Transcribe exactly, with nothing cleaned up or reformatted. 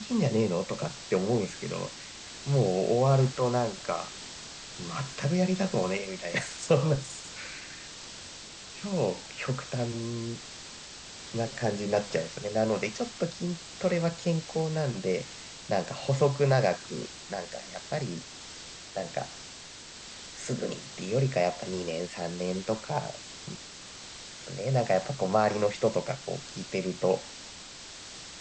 いいんじゃねえのとかって思うんですけど、もう終わるとなんか、全くやりたくもねえみたいな、そんな、超極端な感じになっちゃうんですよね。なので、ちょっと筋トレは健康なんで、なんか細く長く、なんかやっぱり、なんか、すぐにっていうよりか、やっぱにねん、さんねんとか、ね、なんかやっぱこう周りの人とかこう聞いてると、